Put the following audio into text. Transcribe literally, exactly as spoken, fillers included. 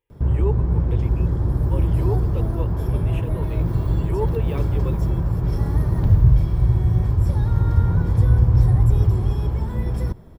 योग कुंडलिनी और योग तत्व उपनिषदों ने योग याज्ञवल्क्य